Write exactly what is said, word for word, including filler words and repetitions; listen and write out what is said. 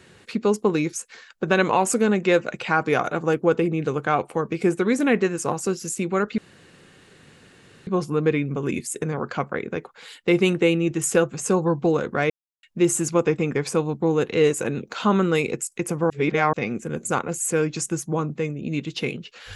people's beliefs, but then I'm also going to give a caveat of like what they need to look out for, because the reason I did this also is to see what are people people's limiting beliefs in their recovery. Like they think they need the silver silver bullet, right? This is what they think their silver bullet is, and commonly it's it's a variety of things, and it's not necessarily just this one thing that you need to change.